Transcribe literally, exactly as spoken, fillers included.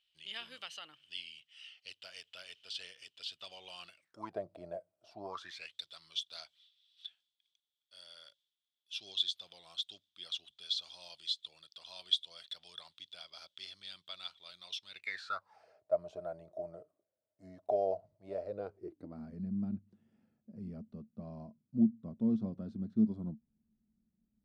Niin Ihan kun, hyvä sana. Niin, että, että, että, se, että se tavallaan kuitenkin suosisi ehkä tämmöistä, äh, suosisi tavallaan Stubbia suhteessa Haavistoon, että Haavistoa ehkä voidaan pitää vähän pehmeämpänä lainausmerkeissä, tämmöisenä niin kuin Y K-miehenä, ehkä vähän enemmän. Ja tota, mutta toisaalta esimerkiksi Ilta-Sanom